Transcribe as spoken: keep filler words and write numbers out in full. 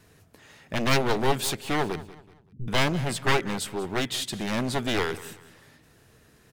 and they will live securely. Then his greatness will reach to the ends of the earth,